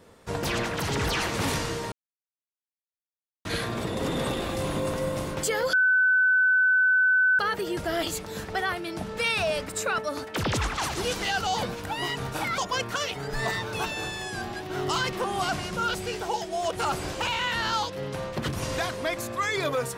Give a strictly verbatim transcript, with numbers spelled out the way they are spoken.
Joe? Bother you guys, but I'm in big trouble. Leave me alone! Not my type! I thought I'm immersed in hot water! Help! That makes three of us!